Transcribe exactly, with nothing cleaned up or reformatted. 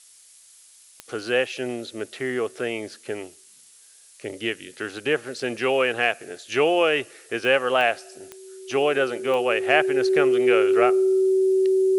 possessions, material things can, can give you. There's a difference in joy and happiness. Joy is everlasting. Joy doesn't go away. Happiness comes and goes, right?